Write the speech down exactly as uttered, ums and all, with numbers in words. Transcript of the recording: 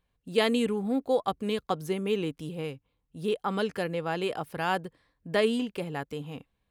یعنی روحوں کو اپنے قبضے میں لیتی ہے یہ عمل کرنے والے افراد دئیل کہلاتے ہیں ۔